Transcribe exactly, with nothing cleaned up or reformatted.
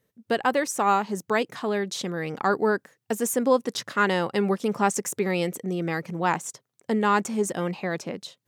but others saw his bright-colored, shimmering artwork as a symbol of the Chicano and working-class experience in the American West, a nod to his own heritage.